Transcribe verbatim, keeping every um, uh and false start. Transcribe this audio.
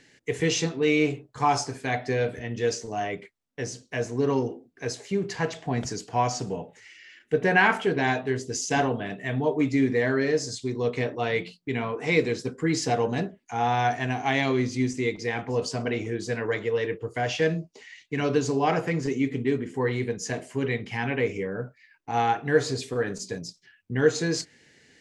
efficiently, cost effective, and just like as, as little, as few touch points as possible. But then after that, there's the settlement. And what we do there is, is we look at like, you know, hey, there's the pre-settlement. Uh, and I always use the example of somebody who's in a regulated profession. You know, there's a lot of things that you can do before you even set foot in Canada here. Uh, nurses, for instance, nurses